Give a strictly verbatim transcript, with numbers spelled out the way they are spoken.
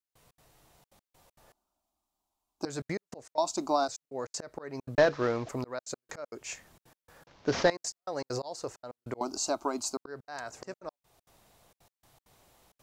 There's a beautiful frosted glass door separating the bedroom from the rest of the coach. The same styling is also found on the door that separates the rear bath from Tiffin.